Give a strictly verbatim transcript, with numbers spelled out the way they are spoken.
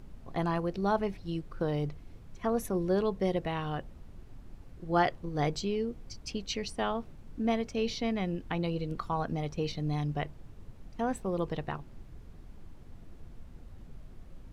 And I would love if you could tell us a little bit about what led you to teach yourself meditation. And I know you didn't call it meditation then, but tell us a little bit about